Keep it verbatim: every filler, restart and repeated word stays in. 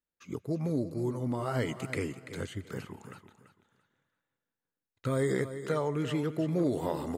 joku muu kuin oma äiti keittäisi perunat. Tai että olisi joku muu hahmo